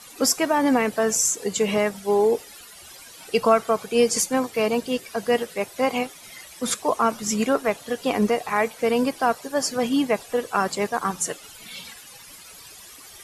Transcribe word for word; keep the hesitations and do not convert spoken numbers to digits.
उसके बाद हमारे पास जो है वो एक और प्रॉपर्टी है जिसमें वो कह रहे हैं कि अगर वेक्टर है उसको आप ज़ीरो वेक्टर के अंदर ऐड करेंगे तो आपके पास वही वेक्टर आ जाएगा आंसर।